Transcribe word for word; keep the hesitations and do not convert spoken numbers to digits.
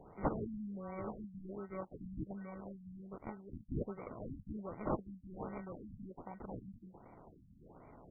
more really go up even more and looking to figure out what you should be doing and what you should be confident in.